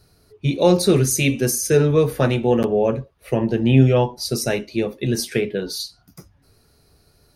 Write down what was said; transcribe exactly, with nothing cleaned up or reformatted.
He also received the Silver Funnybone Award from the New York Society of Illustrators.